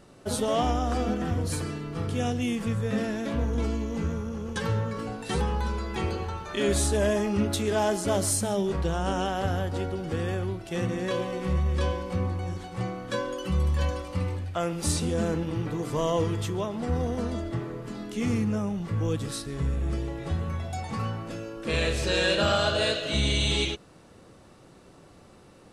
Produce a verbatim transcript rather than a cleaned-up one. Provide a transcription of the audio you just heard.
As horas que ali vivemos e sentirás a saudade do meu querer, ansiando volte o amor que não pôde ser. Que será de ti?